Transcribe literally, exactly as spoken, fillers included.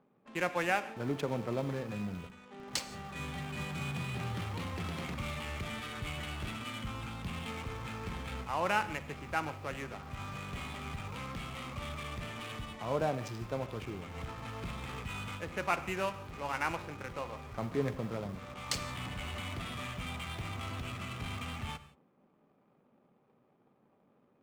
¿Quiere apoyar? La lucha contra el hambre en el mundo. Ahora necesitamos tu ayuda. Ahora necesitamos tu ayuda. Este partido lo ganamos entre todos. Campeones contra el hambre.